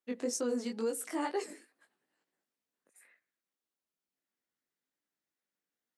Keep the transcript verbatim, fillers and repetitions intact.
De pessoas de duas caras.